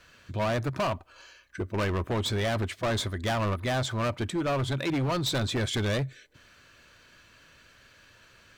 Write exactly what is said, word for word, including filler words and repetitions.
Supply at the pump. triple A reports that the average price of a gallon of gas went up to two dollars and eighty-one cents yesterday.